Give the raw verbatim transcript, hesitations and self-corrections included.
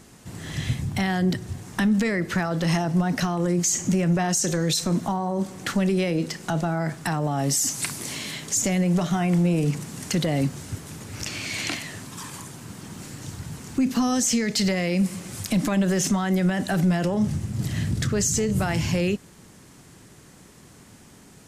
And I'm very proud to have my colleagues, the ambassadors from all twenty-eight of our allies, standing behind me today. We pause here today in front of this monument of metal, twisted by hate